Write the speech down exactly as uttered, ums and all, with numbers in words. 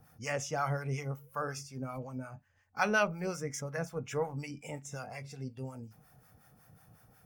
Yes, y'all heard it here first. You know, I wanna. I love music, so that's what drove me into actually doing